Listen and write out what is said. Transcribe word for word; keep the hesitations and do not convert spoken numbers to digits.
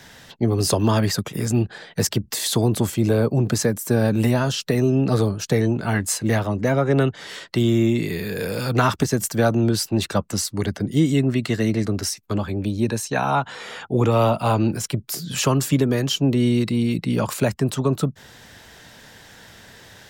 Über den Sommer habe ich so gelesen, es gibt so und so viele unbesetzte Lehrstellen, also Stellen als Lehrer und Lehrerinnen, die äh, nachbesetzt werden müssten. Ich glaube, das wurde dann eh irgendwie geregelt und das sieht man auch irgendwie jedes Jahr. Oder ähm, es gibt schon viele Menschen, die, die, die auch vielleicht den Zugang zu